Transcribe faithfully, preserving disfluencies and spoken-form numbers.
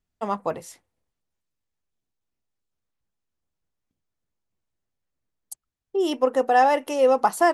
Nomás por ese. Y porque para ver qué va a pasar.